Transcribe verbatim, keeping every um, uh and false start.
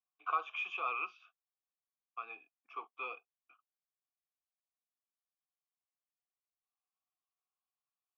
Kaç kişi çağırırız? Hani çok da